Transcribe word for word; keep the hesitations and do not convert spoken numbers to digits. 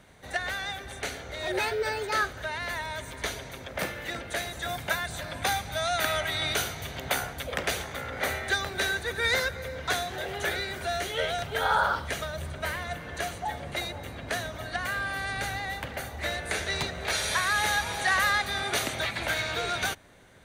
And then they go.